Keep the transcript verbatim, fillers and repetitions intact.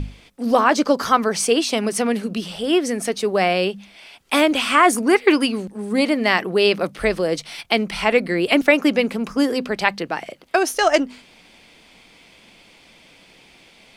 logical conversation with someone who behaves in such a way and has literally ridden that wave of privilege and pedigree and frankly been completely protected by it. Oh, still, and